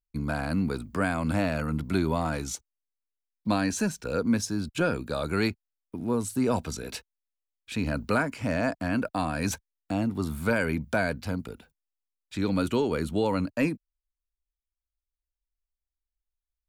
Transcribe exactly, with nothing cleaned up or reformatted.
man with brown hair and blue eyes. My sister, Missus Joe Gargery, was the opposite. She had black hair and eyes and was very bad-tempered. She almost always wore an apron